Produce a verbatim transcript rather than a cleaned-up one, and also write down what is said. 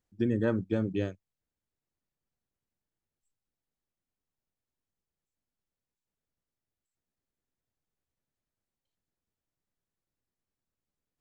الدنيا جامد جامد يعني.